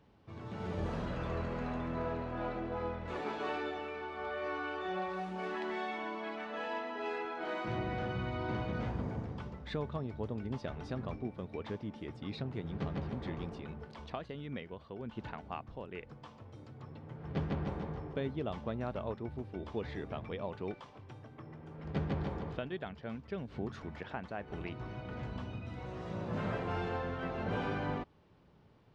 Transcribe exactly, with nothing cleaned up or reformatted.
受抗议活动影响，香港部分火车、地铁及商店、银行停止运行。朝鲜与美国核问题谈话破裂。被伊朗关押的澳洲夫妇获释返回澳洲。反对党称政府处置旱灾不力。